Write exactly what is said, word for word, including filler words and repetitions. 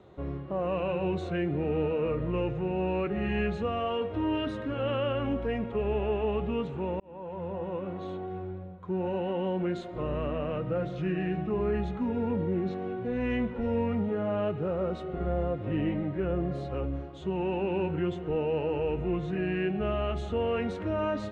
Ao Senhor louvores altos cantem todos vós, como espadas de dois gumes empunhadas pra vingança, sobre os povos e nações castigados.